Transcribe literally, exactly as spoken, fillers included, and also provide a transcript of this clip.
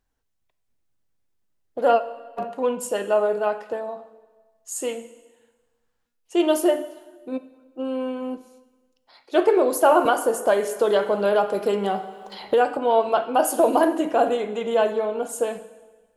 Rapunzel, la verdad, creo. Sí. Sí, no sé. Mm, mm, creo que me gustaba más esta historia cuando era pequeña. Era como ma- más romántica, di- diría yo, no sé.